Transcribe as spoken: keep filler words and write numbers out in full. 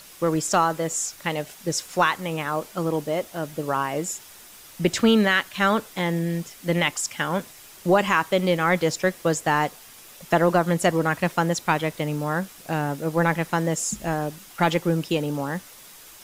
where we saw this kind of this flattening out a little bit of the rise. Between that count and the next count, what happened in our district was that the federal government said, we're not going to fund this project anymore. Uh, we're not going to fund this uh, Project Roomkey anymore.